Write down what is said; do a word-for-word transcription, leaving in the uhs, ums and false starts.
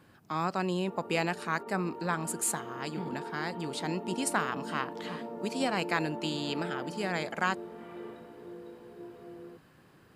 อ๋อ ตอนนี้ปอเปี๊ยะนะคะกำลังศึกษาออยู่ืม นะคะ อยู่ชั้นปีที่ สาม ค่ะ ค่ะ วิทยาลัยการดนตรี มหาวิทยาลัยราช